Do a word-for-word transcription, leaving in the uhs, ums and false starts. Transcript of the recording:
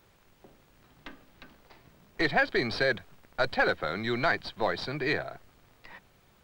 It has been said, a telephone unites voice and ear.